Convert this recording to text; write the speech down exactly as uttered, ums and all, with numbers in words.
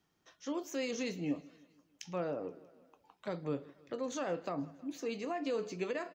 живут своей жизнью, как бы продолжают там ну, свои дела делать и говорят